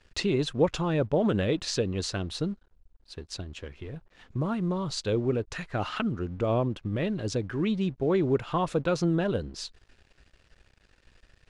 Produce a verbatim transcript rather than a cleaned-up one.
"'Tis what I abominate, Señor Samson," said Sancho here. "My master will attack a hundred armed men as a greedy boy would half a dozen melons."